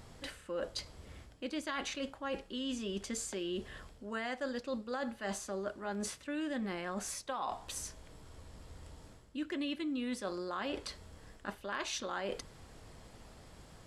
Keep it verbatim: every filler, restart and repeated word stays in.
foot, it is actually quite easy to see where the little blood vessel that runs through the nail stops. You can even use a light, a flashlight,